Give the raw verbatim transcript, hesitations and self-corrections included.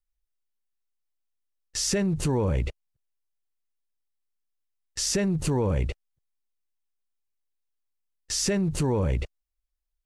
Synthroid. Synthroid. Synthroid.